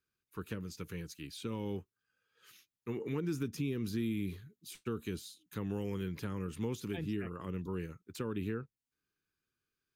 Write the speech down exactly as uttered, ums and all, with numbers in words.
for Kevin Stefanski. So when does the T M Z circus come rolling in town, or is most of it here on in Berea? It's already here?